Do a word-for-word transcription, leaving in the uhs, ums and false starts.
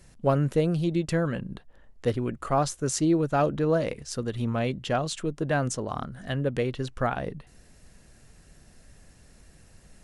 One thing he determined, that he would cross the sea without delay, so that he might joust with the dansellon and abate his pride.